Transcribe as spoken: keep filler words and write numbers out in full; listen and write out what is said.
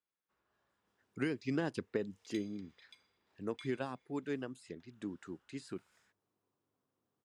เรื่องที่น่าจะเป็นจริง นกพิราบพูดด้วยน้ำเสียงที่ดูถูกที่สุด